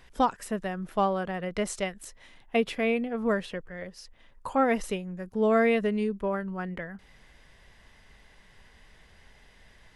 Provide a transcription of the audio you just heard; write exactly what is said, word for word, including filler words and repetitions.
Flocks of them followed at a distance, a train of worshippers, chorusing the glory of the newborn wonder.